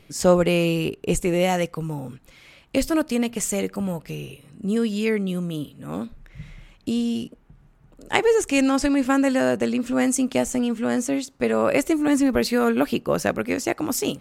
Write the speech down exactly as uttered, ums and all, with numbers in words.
sobre esta idea de como, esto no tiene que ser como que New Year, New Me, ¿no? Y hay veces que no soy muy fan de lo, del influencing que hacen influencers, pero este influencing me pareció lógico, o sea, porque yo decía como sí,